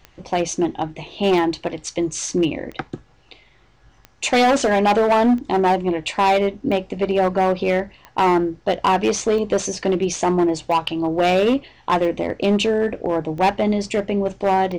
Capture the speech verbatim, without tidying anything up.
placement of the hand, but it's been smeared. Trails are another one. I'm not going to try to make the video go here, um, but obviously this is going to be someone is walking away, either they're injured or the weapon is dripping with blood.